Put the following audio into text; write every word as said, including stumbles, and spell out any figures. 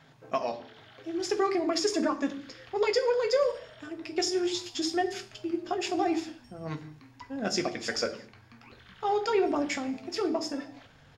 Uh-oh. It must have broken when my sister dropped it. What'll I do? What'll I do? I guess it was just meant to be punished for life. Um, let's see if I can fix it. Oh, don't even bother trying. It's really busted.